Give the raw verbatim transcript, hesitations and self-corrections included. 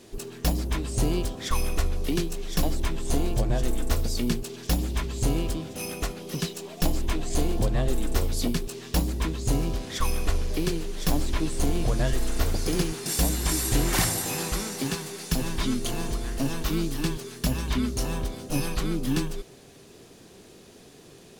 Est-ce que c'est chaud? Est-ce que c'est Monare Divorce? Est-ce que c'est Monare Divorce? Est-ce que c'est chaud? Est-ce que c'est Monare Divorce? Est-ce que c'est on se quitte, on se quitte, on se quitte, on se quitte.